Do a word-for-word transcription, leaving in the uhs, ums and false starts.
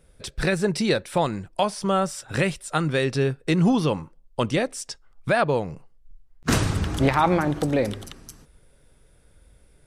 Präsentiert von Osmers Rechtsanwälte in Husum. Und jetzt Werbung. Wir haben ein Problem.